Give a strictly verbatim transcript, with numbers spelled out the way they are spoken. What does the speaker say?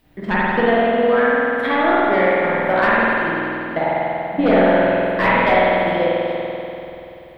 protected anymore. I look very smart, so I can see that. Yeah, I can definitely see it.